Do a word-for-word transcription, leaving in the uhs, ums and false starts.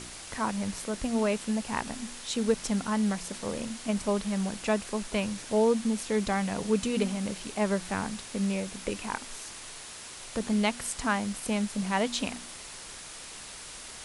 caught him slipping away from the cabin, she whipped him unmercifully, and told him what dreadful things old Mister D'Arnot would do to him if he ever found him near the big house. But the next time Samson had a chance,